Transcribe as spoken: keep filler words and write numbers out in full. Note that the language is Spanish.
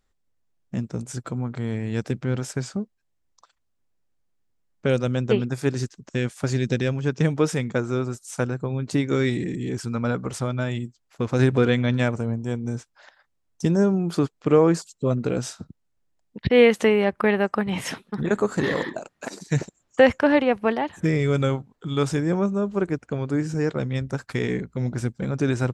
Entonces como que ya te pierdes eso. Pero también, también Sí. te felicito, te facilitaría mucho tiempo si en caso s- sales con un chico y, y es una mala persona y fue fácil poder engañarte, ¿me entiendes? Tiene un- sus pros y sus contras. Sí, estoy de acuerdo con eso. Yo escogería volar. ¿Tú escogerías volar? Sí, bueno, los idiomas no, porque como tú dices, hay herramientas que como que se pueden utilizar